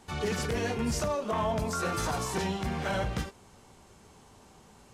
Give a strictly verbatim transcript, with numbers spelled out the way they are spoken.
It's been so long since I've seen her.